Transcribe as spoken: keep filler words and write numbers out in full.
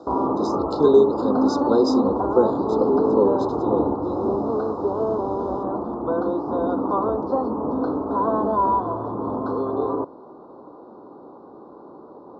It is the killing and displacing of crabs on the forest floor.